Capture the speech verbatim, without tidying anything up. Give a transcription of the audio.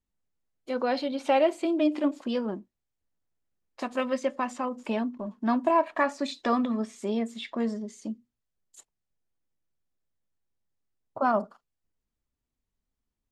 Eu gosto de série assim, bem tranquila. Só pra você passar o tempo. Não pra ficar assustando você, essas coisas assim. Qual?